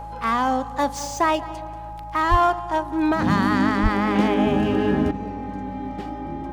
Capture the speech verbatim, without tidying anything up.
Out of sight, out of mind.